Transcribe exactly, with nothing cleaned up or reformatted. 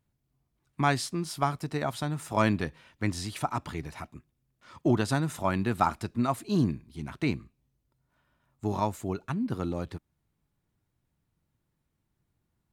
Meistens wartete er auf seine Freunde, wenn sie sich verabredet hatten. Oder seine Freunde warteten auf ihn, je nachdem. Worauf wohl andere Leute